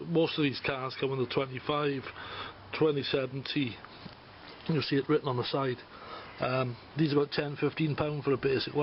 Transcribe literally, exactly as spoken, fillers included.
Most of these cars come in the twenty-five, twenty seventy. You'll see it written on the side. Um, these are about ten, fifteen pounds for a basic one.